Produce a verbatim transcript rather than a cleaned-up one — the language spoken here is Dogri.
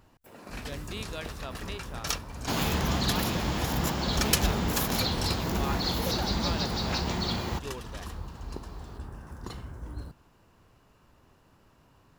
चंडीगढ़ सभनें शा जोड़दा ऐ।